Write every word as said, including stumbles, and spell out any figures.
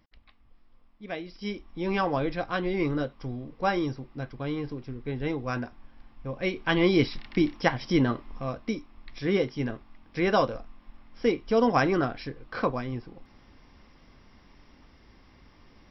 一百一十七，影响网约车安全运营的主观因素。那主观因素就是跟人有关的，有 A 安全意识 ，B 驾驶技能和 D 职业技能、职业道德。C 交通环境呢是客观因素。